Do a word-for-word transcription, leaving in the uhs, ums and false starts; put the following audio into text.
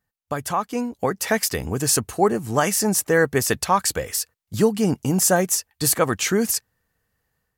By talking or texting with a supportive licensed therapist at Talkspace, you'll gain insights, discover truths,